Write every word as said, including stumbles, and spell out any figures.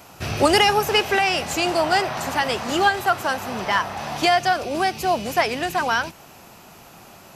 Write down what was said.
오늘의 호수비 플레이 주인공은 두산의 이원석 선수입니다. 기아전 오 회 초 무사 일 루 상황.